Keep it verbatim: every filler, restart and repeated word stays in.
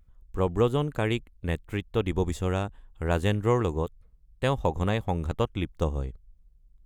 প্ৰব্ৰজনকাৰীক নেতৃত্ব দিব বিচৰা ৰাজেন্দ্ৰৰ লগত তেওঁ সঘনাই সংঘাতত লিপ্ত হয়।